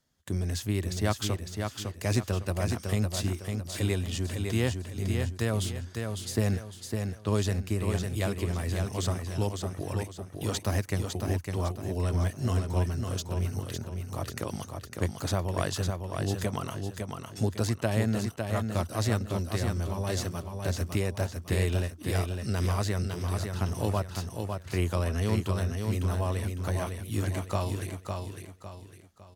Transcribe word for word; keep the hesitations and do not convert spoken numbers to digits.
kaksikymmentäviides jakso, jakso käsiteltävänä Feng Eliöllisyyden tie, niminen teos, sen, sen toisen kirjan jälkimmäisen osan loppupuoli, josta hetken kuluttua kuulemme noin kolmentoista minuutin katkelma Pekka Savolaisen lukemana. lukemana. Mutta sitä ennen sitä rakkaat asiantuntijamme valaisevat tätä tietä teille, ja nämä asiantuntijathan ovat Riika-Leena Juntunen, Minna Valjakka ja Jyrki Kallio.